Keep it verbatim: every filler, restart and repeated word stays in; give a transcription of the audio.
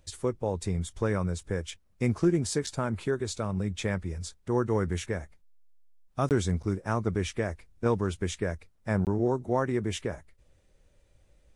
Football teams play on this pitch, including six-time Kyrgyzstan League champions, Dordoy Bishkek. Others include Alga Bishkek, Ilbers Bishkek, and Ruor Guardia Bishkek.